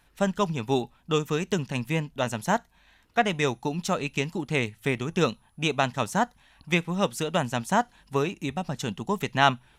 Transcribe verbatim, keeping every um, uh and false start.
phân công nhiệm vụ đối với từng thành viên đoàn giám sát. Các đại biểu cũng cho ý kiến cụ thể về đối tượng, địa bàn khảo sát, việc phối hợp giữa đoàn giám sát với Ủy ban Mặt trận Tổ quốc Việt Nam,